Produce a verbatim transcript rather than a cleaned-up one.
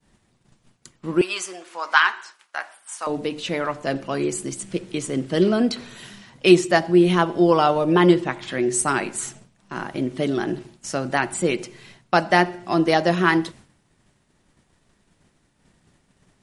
reason for that, that so big share of the employees is, is in Finland, is that we have all our manufacturing sites uh, in Finland. So that's it. But that, on the other hand,